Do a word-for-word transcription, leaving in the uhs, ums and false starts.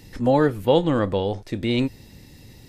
more vulnerable to being